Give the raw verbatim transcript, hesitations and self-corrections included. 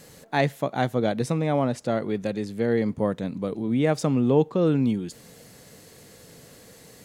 I, fo- I forgot. There's something I want to start with that is very important, but we have some local news.